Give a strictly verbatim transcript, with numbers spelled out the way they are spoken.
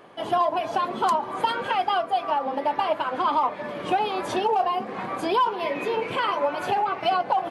的时候会伤害伤害到这个我们的拜访号哈，所以请我们只用眼睛看，我们千万不要动。